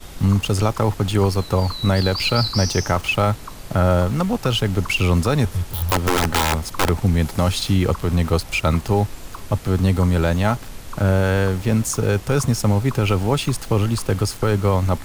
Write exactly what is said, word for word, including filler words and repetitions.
Przez lata uchodziło za to najlepsze, najciekawsze, no bo też jakby przyrządzenie tej postawy wymaga sporych umiejętności, odpowiedniego sprzętu, odpowiedniego mielenia, więc to jest niesamowite, że Włosi stworzyli z tego swojego